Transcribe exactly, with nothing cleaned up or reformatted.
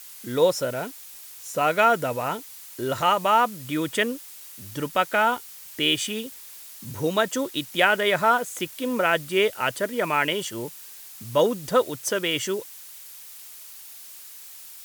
लोसर, सागादवा, ल्हाबाब्ड्यूचेन्, द्रुपका, तेशी, भुमचु इत्यादयः सिक्किम् राज्ये आचर्यमाणेषु बौद्ध उत्सवेषु